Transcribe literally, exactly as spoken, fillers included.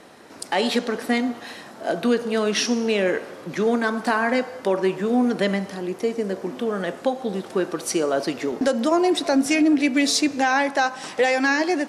Ai që përkthen duhet njohë shumë mirë gjuhën anëtare, por dhe gjuhën dhe mentalitetin dhe kulturën e popullit ku e përcjell atë gjuhë. Do donim që ta nxjerrnim librin shqip nga arta rajonale dhe